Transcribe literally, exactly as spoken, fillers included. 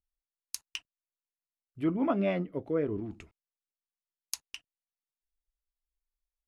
Joluo mang'eny ok ohero Ruto.